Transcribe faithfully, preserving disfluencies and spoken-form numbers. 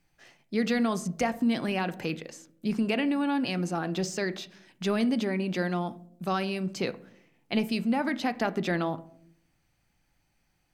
Your journal's definitely out of pages. You can get a new one on Amazon. Just search Join the Journey Journal Volume two. And if you've never checked out the journal,